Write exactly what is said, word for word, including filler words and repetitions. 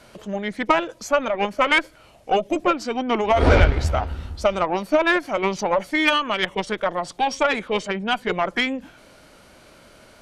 Municipal, Sandra González ocupa el segundo lugar de la lista. Sandra González, Alonso García, María José Carrascosa y José Ignacio Martín